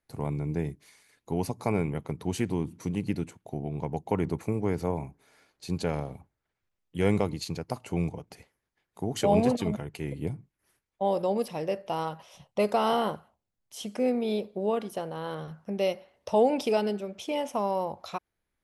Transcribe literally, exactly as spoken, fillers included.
들어왔는데 그 오사카는 약간 도시도 분위기도 좋고 뭔가 먹거리도 풍부해서 진짜 여행 가기 진짜 딱 좋은 것 같아. 그 혹시 언제쯤 너무너무, 갈 계획이야? 어, 너무 잘 됐다. 내가 지금이 오월이잖아. 근데 더운 기간은 좀 피해서